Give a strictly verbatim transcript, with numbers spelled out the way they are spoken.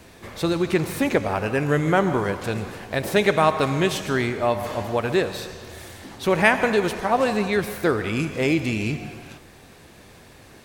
so that we can think about it and remember it and, and think about the mystery of, of what it is. So it happened, it was probably the year thirty A D,